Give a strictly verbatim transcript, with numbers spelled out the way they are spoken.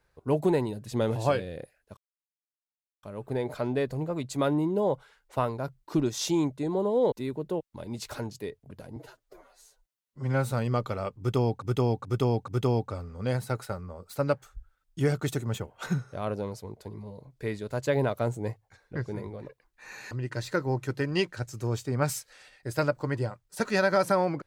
ろくねんになってしまいまして、はい、だからろくねんかんでとにかくいちまんにんのファンが来るシーンというものをっていうことを毎日感じて舞台に立ってます。皆さん今から武道武道武道武道館のねサクさんのスタンドアップ予約しておきましょう。いやありがとうございます。本当にもうページを立ち上げなあかんですね。ろくねんごのアメリカシカゴを拠点に活動していますスタンドアップコメディアン佐久柳川さんを迎